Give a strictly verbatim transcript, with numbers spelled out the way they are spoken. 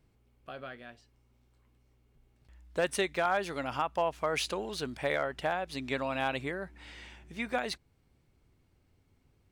Bye-bye, guys. That's it, guys. We're going to hop off our stools and pay our tabs and get on out of here. If you guys